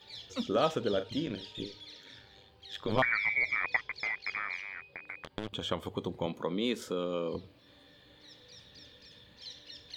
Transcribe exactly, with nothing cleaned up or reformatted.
Lasă de la tine, știi? Și cumva și am făcut un compromis.